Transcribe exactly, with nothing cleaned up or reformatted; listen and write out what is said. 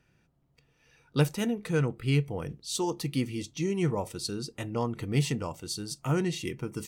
Lieutenant Colonel Pierpoint sought to give his junior officers and non-commissioned officers ownership of the